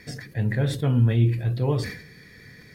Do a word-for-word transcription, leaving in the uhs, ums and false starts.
and custom make a toast